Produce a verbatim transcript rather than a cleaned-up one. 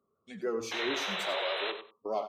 Negotiations, however, brought